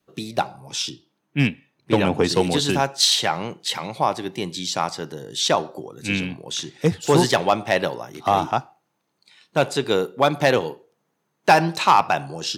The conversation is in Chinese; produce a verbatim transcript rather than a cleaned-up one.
B 档模式，嗯，动能回收模式，就是它强强化这个电机刹车的效果的这种模式，嗯、或者是讲 one pedal 啦，也可以。啊、那这个 one pedal 单踏板模式